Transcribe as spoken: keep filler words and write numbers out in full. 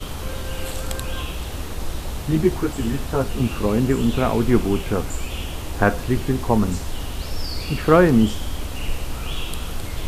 Liebe Kursivistas und Freunde unserer Audiobotschaft, herzlich willkommen. Ich freue mich,